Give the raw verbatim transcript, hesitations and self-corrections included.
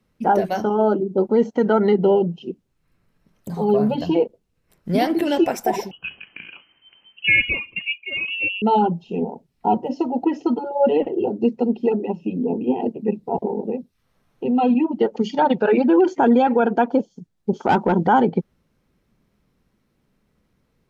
Dal Stava... solito, queste donne d'oggi. No, Oh, guarda, invece non neanche una pasta riuscivo, asciutta. immagino. Adesso con questo dolore, l'ho detto anch'io a mia figlia, vieni per favore e mi aiuti a cucinare, però io devo stare lì a guardare che, che fa, a guardare che